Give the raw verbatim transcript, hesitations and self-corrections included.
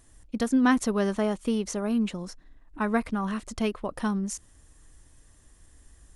It doesn't matter whether they are thieves or angels. I reckon I'll have to take what comes."